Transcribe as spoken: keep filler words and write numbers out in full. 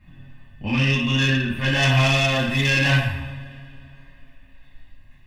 ومن يضلل فلا هادي له.